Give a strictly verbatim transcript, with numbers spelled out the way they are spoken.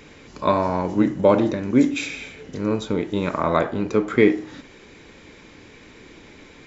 uh read body language you know to in uh like interpret